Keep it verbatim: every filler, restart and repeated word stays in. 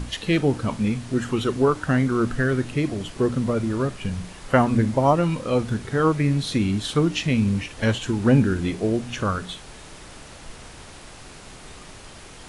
cable company, which was at work trying to repair the cables broken by the eruption, found the bottom of the Caribbean Sea so changed as to render the old charts.